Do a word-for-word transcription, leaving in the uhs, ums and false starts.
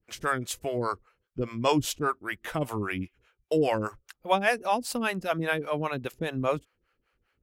insurance for the Mostert recovery, or... Well, all signs, I mean, I, I want to defend most